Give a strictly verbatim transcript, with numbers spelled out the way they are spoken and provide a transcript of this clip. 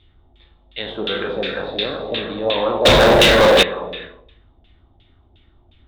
En su representación envió a Olga al correo.